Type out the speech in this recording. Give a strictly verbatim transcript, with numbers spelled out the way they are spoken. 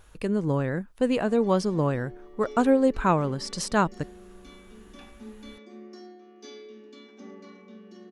and the lawyer, for the other was a lawyer, were utterly powerless to stop the